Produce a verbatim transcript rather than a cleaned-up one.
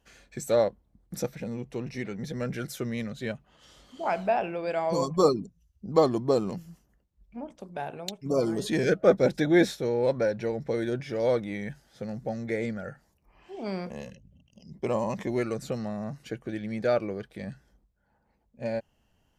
Si sta, sta facendo tutto il giro, mi sembra Gelsomino sia. No, è bello No, però. è bello, bello, bello, Molto bello, molto bello, sì. E poi a parte questo, vabbè, gioco un po' ai videogiochi, sono un po' un gamer. Mm. Eh, però anche quello, insomma, cerco di limitarlo perché